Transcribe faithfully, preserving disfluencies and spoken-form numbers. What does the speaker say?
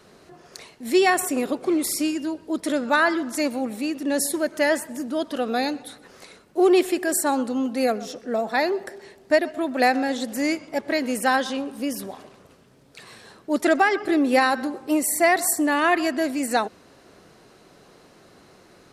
Via assim reconhecido o trabalho desenvolvido na sua tese de doutoramento, Unificação de modelos Lourenc para problemas de aprendizagem visual. O trabalho premiado insere-se na área da visão,